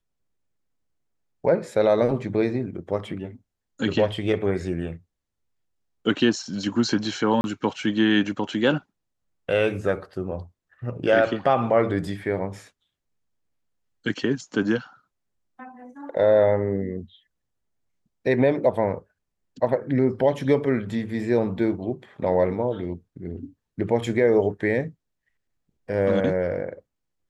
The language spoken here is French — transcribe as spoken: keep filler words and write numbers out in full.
Ouais, c'est la langue du Brésil, le portugais. Le Ok, portugais brésilien. ok, c'est- du coup c'est différent du portugais et du Portugal? Exactement. Il y a Ok, pas mal de différences. ok, c'est-à-dire? Euh, et même, enfin, enfin, le portugais, on peut le diviser en deux groupes, normalement. Le, le, le portugais européen, Ouais, euh,